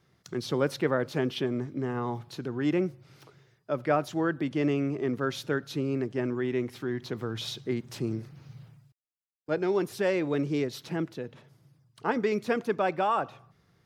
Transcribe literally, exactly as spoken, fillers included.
And so let's give our attention now to the reading of God's Word, beginning in verse thirteen, again reading through to verse eighteen. Let no one say when he is tempted, I am being tempted by God.